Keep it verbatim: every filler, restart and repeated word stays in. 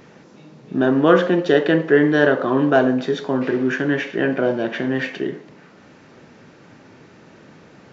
Members can check and print their account balances, contribution history and transaction history.